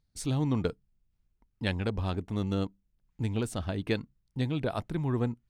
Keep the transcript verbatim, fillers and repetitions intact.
സ്ലാവുന്നുണ്ട്. ഞങ്ങടെ ഭാഗത്തുനിന്ന് നിങ്ങളെ സഹായിക്കാൻ ഞങ്ങൾ രാത്രി മുഴുവൻ